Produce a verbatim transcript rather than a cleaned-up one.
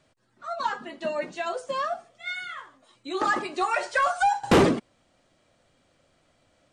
Unlock the door, Joseph! No! You locking doors, Joseph?